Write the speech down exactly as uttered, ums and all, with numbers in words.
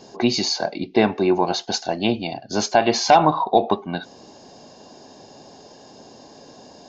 кризиса и темпы его распространения застали самых опытных